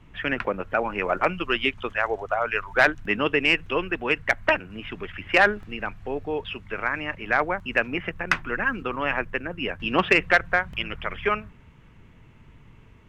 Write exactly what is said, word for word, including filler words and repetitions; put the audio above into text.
cuando estamos evaluando proyectos de agua potable rural, de no tener dónde poder captar, ni superficial, ni tampoco subterránea el agua, y también se están explorando nuevas alternativas, y no se descarta en nuestra región